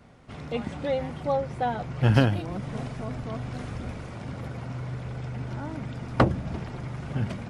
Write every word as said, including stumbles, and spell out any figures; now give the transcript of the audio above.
Extreme close up.